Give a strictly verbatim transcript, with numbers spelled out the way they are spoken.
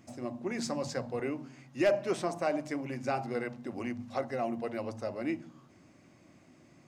कुनै समस्या पर्यो या त्यो संस्थाले चाहिँ उसले जाँच गरेर त्यो भोलि फर्केर आउनुपर्ने अवस्था पनि